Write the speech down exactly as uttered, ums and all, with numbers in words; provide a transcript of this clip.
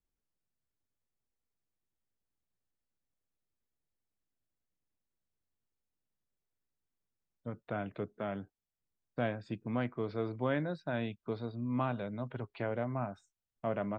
Total, total. O sea, así como hay cosas buenas, hay cosas malas, ¿no? Pero ¿qué habrá más? ¿Habrá